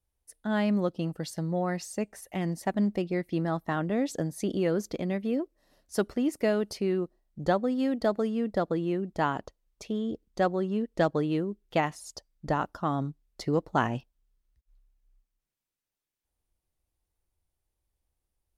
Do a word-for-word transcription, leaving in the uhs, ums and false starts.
I'm looking for some more six and seven figure female founders and C E Os to interview. So please go to w w w dot t w w guest dot com to apply.